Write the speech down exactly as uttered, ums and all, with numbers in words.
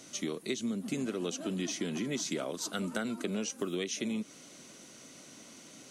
és mantindre les condicions inicials en tant que no es produeixin